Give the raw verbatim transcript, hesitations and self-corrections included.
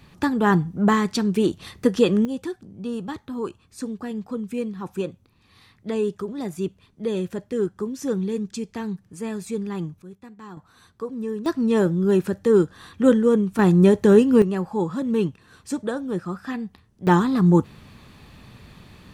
tăng đoàn ba trăm vị thực hiện nghi thức đi bát hội xung quanh khuôn viên học viện. Đây cũng là dịp để Phật tử cúng dường lên chư tăng, gieo duyên lành với Tam Bảo, cũng như nhắc nhở người Phật tử luôn luôn phải nhớ tới người nghèo khổ hơn mình, giúp đỡ người khó khăn. Đó là một